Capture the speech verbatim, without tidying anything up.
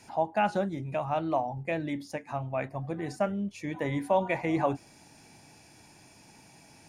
學家想研究下狼嘅獵食行為同佢哋身處地方嘅氣候